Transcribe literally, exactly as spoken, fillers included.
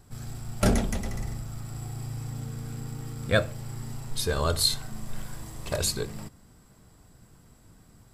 Yep. So let's test it.